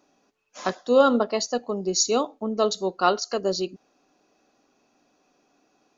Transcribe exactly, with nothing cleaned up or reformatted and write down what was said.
Actua amb aquesta condició un dels vocals que designa el nom.